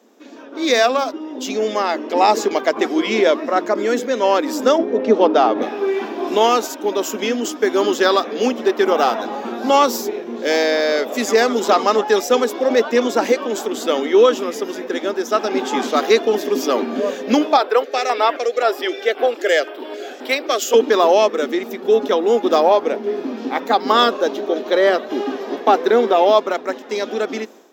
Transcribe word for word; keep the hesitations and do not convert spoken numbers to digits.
E ela tinha uma classe, uma categoria para caminhões menores, não o que rodava. Nós, quando assumimos, pegamos ela muito deteriorada. Nós é, fizemos a manutenção, mas prometemos a reconstrução. E hoje nós estamos entregando exatamente isso, a reconstrução. Num padrão Paraná para o Brasil, que é concreto. Quem passou pela obra verificou que ao longo da obra, a camada de concreto, o padrão da obra para que tenha durabilidade.